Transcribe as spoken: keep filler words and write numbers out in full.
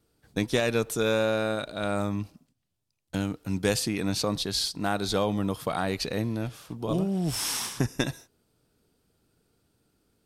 Denk jij dat uh, um, een Bessie en een Sanchez na de zomer nog voor Ajax één uh, voetballen? Oef.